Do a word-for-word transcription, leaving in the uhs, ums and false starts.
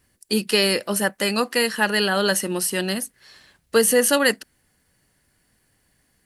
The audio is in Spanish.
y que, o sea, tengo que dejar de lado las emociones, pues es sobre